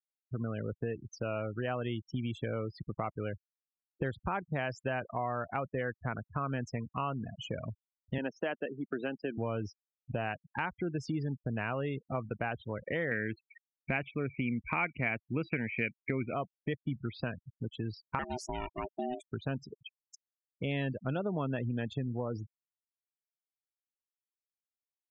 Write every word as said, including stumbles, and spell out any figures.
familiar with it. It's a reality T V show, super popular. There's podcasts that are out there kind of commenting on that show. And a stat that he presented was that after the season finale of The Bachelor airs, Bachelor-themed podcast listenership goes up fifty percent, which is obviously a huge percentage. And another one that he mentioned was